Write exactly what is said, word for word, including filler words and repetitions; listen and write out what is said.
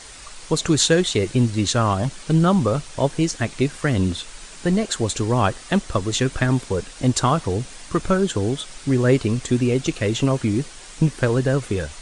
was to associate in the design a number of his active friends. The next was to write and publish a pamphlet entitled Proposals Relating to the Education of Youth in Philadelphia.